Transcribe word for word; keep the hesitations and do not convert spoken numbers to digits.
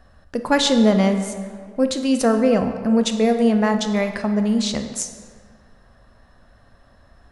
The question then is, which of these are real and which barely imaginary combinations?